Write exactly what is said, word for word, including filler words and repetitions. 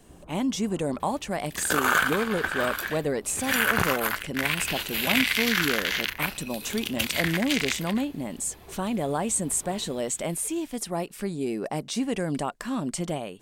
And Juvederm Ultra X C, your lip look, whether it's subtle or bold, can last up to one full year with optimal treatment and no additional maintenance. Find a licensed specialist and see if it's right for you at Juvederm dot com today.